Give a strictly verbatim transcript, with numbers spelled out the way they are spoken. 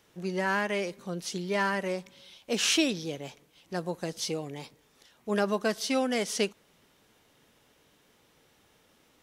guidare, consigliare e scegliere la vocazione. Una vocazione secondo